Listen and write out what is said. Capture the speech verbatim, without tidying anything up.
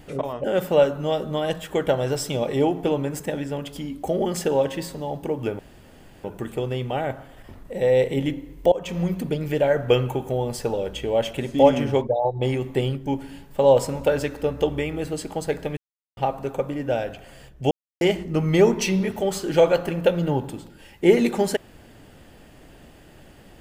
Pode falar. Não, eu ia falar, não, não é te cortar, mas assim, ó, eu pelo menos tenho a visão de que com o Ancelotti isso não é um problema. Porque o Neymar, é, ele pode muito bem virar banco com o Ancelotti. Eu acho que ele pode Sim. jogar ao meio tempo, falar, ó, você não tá executando tão bem, mas você consegue ter uma rápida com habilidade. Você, no meu time, joga trinta minutos. Ele consegue